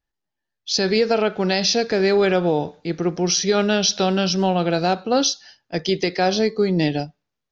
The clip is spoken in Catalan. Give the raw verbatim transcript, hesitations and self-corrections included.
S'havia de reconèixer que Déu era bo i proporciona estones molt agradables a qui té casa i cuinera.